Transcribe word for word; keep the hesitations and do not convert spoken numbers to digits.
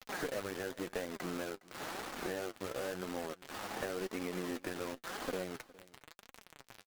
Family has the tank milk. We have animals. Everything you need to know. Rank.